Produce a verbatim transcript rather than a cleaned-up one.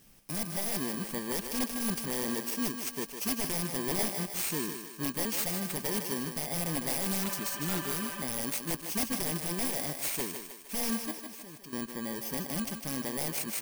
Add volume for working computer and the tools that trigger them below at two. Reverse sounds are open by adding volume to smoothing plans with trigger them below at two. For important safety information and to find a license